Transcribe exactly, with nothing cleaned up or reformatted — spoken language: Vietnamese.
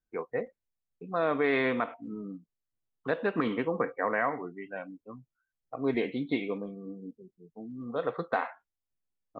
kiểu thế. Nhưng mà về mặt đất nước mình thì cũng phải khéo léo, bởi vì là mình trong, trong cái địa chính trị của mình thì, thì cũng rất là phức tạp.